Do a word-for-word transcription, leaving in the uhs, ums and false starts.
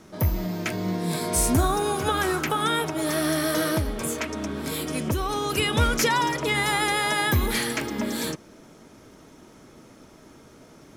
Снова мою память и долгим молчанием.